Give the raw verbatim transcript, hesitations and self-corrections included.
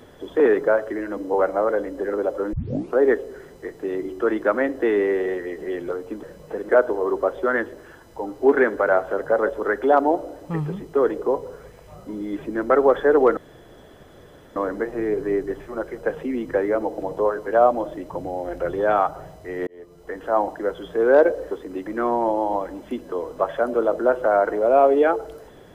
Sucede, cada vez que viene un gobernador al interior de la provincia de Buenos Aires, este, históricamente eh, los distintos sindicatos o agrupaciones concurren para acercarle su reclamo, uh-huh. Esto es histórico, y sin embargo ayer, bueno, no, en vez de, de, de ser una fiesta cívica, digamos, como todos esperábamos y como en realidad eh, pensábamos que iba a suceder, los indignó, insisto, vallando la plaza Rivadavia,